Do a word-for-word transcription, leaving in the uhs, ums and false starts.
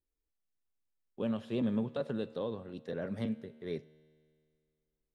Bueno, sí, a mí me gusta hacer de todo, literalmente, de